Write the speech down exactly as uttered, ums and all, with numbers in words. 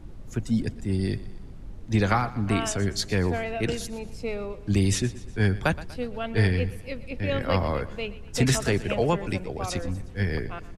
fordi at det litteraten læser skal jo helst læse øh, bredt øh, øh, og tilstræbe et overblik over tingene. Øh,